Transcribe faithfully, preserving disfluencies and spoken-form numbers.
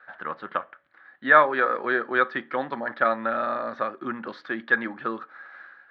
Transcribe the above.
efteråt såklart. Ja, och jag, och jag, och jag tycker inte man kan uh, så här, understryka nog hur